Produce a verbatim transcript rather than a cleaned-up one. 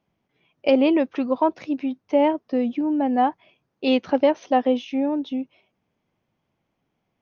Elle est le plus grand tributaire du Yamuna et traverse la région du